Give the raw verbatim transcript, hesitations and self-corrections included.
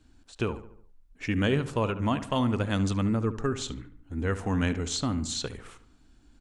Still, she may have thought it might fall into the hands of another person, and therefore made her son safe.